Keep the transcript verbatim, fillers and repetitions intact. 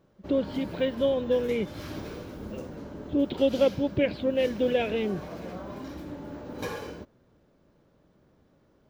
Aussi présent dans les autres drapeaux personnels de la reine.